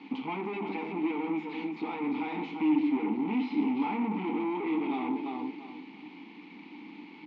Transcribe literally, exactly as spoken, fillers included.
Und heute treffen wir uns zu einem Heimspiel für mich in meinem Büro im Raum.